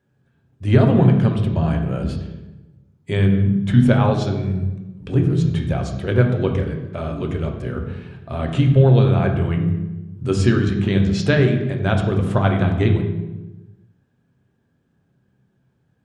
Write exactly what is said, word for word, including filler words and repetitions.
The other one that comes to mind was in two thousand, I believe it was in two thousand three. I'd have to look at it, uh, look it up there. Uh, Keith Moreland and I doing the series at Kansas State, and that's where the Friday night game went.